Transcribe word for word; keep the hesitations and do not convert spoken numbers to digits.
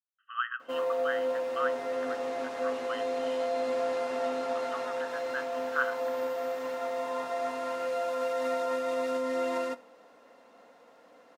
I had lost the way in my secret to throw away the key. The storm is his mental task.